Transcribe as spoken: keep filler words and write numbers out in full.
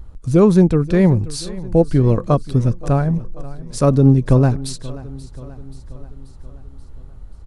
Those entertainments, popular up to that time, suddenly collapsed.